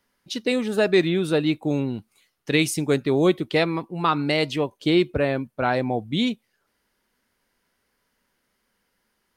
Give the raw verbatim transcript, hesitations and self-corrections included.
A gente tem o José Berrios ali com três vírgula cinquenta e oito, que é uma média ok para a M L B.